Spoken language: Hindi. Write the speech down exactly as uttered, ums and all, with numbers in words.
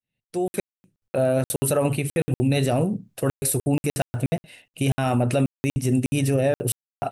तो फिर अ, सोच रहा हूँ कि फिर घूमने जाऊं थोड़े सुकून के साथ में, कि हाँ मतलब मेरी जिंदगी जो है उसका